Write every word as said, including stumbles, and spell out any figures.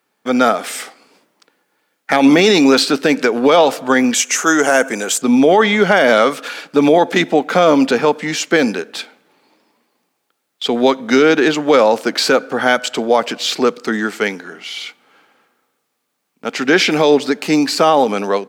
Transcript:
enough. How meaningless to think that wealth brings true happiness. The more you have, the more people come to help you spend it. So what good is wealth except perhaps to watch it slip through your fingers? Now, tradition holds that King Solomon wrote